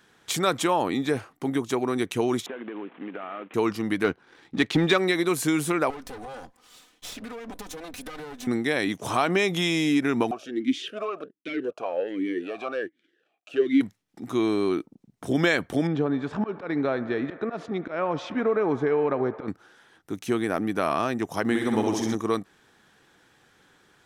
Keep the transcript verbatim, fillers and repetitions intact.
지났죠. 이제 본격적으로 이제 겨울이 시작이 되고 있습니다. 겨울 준비들. 이제 김장 얘기도 슬슬 나올 테고 십일월부터 저는 기다려지는 게 이 과메기를 먹을 수 있는 게 십일월 달부터 예, 예전에 기억이 그 봄에 봄 전이죠. 삼월 달인가 이제 이제 끝났으니까요. 십일월에 오세요라고 했던 그 기억이 납니다. 이제 과메기가 먹을 수 있는 그런